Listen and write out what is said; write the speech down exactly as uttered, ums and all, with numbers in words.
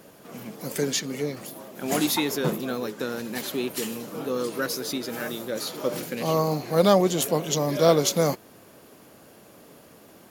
mm-hmm. and finishing the games. And what do you see as a, you know, like the next week and the rest of the season? How do you guys hope to finish? Um, right now, we're just focused on Dallas now.